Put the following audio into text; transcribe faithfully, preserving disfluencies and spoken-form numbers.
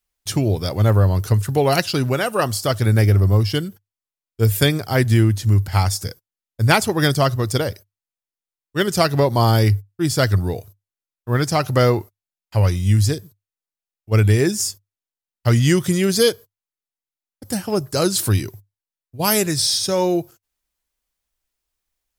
tool that whenever I'm uncomfortable, or actually whenever I'm stuck in a negative emotion, the thing I do to move past it. And that's what we're going to talk about today. We're going to talk about my three second rule. We're going to talk about how I use it, what it is, how you can use it, what the hell it does for you, why it is so